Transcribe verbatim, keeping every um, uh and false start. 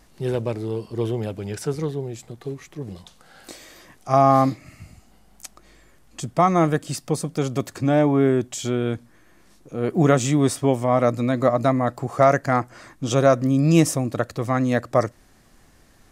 nie za bardzo rozumie albo nie chce zrozumieć, no to już trudno. A czy pana w jakiś sposób też dotknęły, czy y, uraziły słowa radnego Adama Kucharka, że radni nie są traktowani jak par